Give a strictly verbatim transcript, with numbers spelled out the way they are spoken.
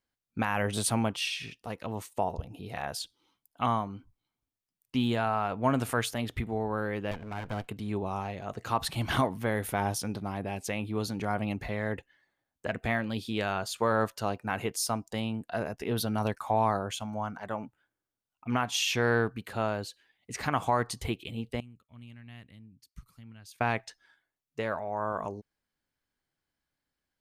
matters. It's how much like of a following he has. Um, the uh, one of the first things people were worried that it might have been like a D U I. Uh, the cops came out very fast and denied that, saying he wasn't driving impaired. That apparently he uh, swerved to like not hit something. Uh, it was another car or someone. I don't. I'm not sure, because it's kind of hard to take anything on the internet and proclaim it as fact. There are a